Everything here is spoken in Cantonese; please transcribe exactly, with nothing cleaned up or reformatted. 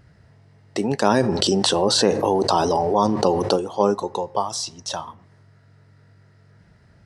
點解唔見左石澳大浪灣道對開嗰個巴士站